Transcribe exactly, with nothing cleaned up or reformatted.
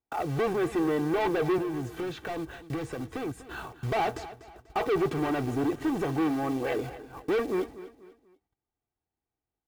a business imenoga, business is fresh, come get some things. But after you get to Mwana Vizuri, things are going on well. When we,